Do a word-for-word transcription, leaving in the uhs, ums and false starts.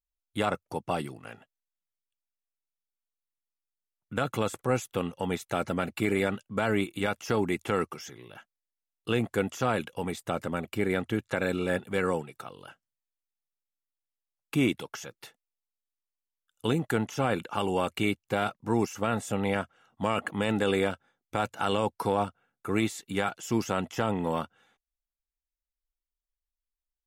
Jarkko Pajunen. Douglas Preston omistaa tämän kirjan Barry ja Jody Turkusille. Lincoln Child omistaa tämän kirjan tyttärelleen Veronicalle. Kiitokset. Lincoln Child haluaa kiittää Bruce Vansonia, Mark Mendelia, Pat Alokoa, Chris ja Susan Changoa